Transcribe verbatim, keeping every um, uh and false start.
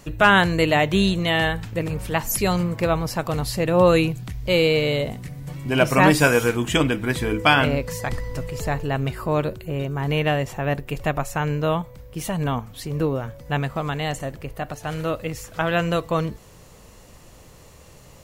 El pan, de la harina, de la inflación que vamos a conocer hoy. Eh, de la quizás, promesa de reducción del precio del pan. Eh, exacto, quizás la mejor eh, manera de saber qué está pasando, quizás no, sin duda, la mejor manera de saber qué está pasando es hablando con